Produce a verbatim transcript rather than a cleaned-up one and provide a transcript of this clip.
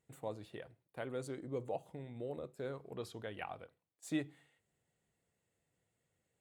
vor sich her, teilweise über Wochen, Monate oder sogar Jahre. Sie